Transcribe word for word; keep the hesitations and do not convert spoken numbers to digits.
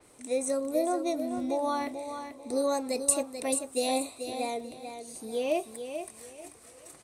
There's a little bit more blue on the tip right there than here.